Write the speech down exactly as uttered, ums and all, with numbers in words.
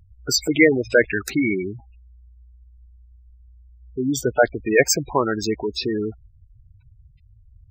Let's begin with vector p. We use the fact that the x component is equal to